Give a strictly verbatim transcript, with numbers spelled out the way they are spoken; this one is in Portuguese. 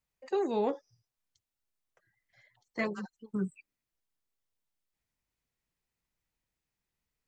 que eu vou. Até